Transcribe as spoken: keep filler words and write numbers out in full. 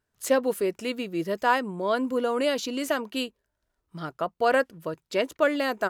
त्या बुफेंतली विविधताय मनभुलोवणी आशिल्ली सामकी. म्हाका परत वचचेंच पडलें आतां.